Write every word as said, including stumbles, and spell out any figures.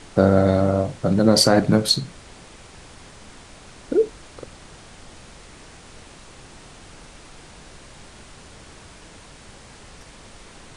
ف- فإن أنا أساعد نفسي.